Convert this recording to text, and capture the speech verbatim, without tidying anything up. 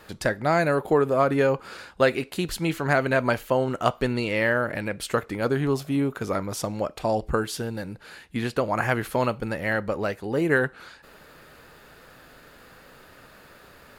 to Tech Nine, I recorded the audio. Like, it keeps me from having to have my phone up in the air and obstructing other people's view, because I'm a somewhat tall person, and you just don't want to have your phone up in the air. But, like, later...